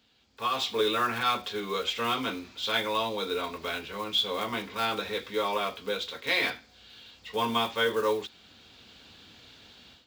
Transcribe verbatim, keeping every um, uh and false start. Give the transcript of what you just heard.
possibly learn how to uh, strum and sing along with it on the banjo, and so I'm inclined to help you all out the best I can. It's one of my favorite old